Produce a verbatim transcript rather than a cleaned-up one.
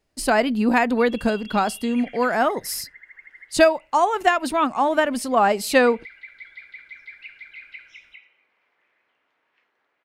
decided you had to wear the COVID costume or else. So all of that was wrong. All of that was a lie. So